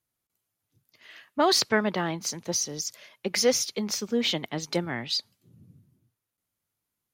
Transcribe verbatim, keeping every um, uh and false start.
Most spermidine synthases exist in solution as dimers.